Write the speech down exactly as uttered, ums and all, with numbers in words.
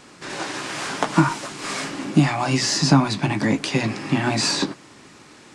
Oh. Yeah, well, he's, he's always been a great kid. You know, he's